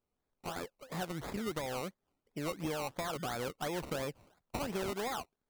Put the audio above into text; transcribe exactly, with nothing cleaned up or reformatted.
I, having seen it all, what you all thought about it, I will say, I want to go out.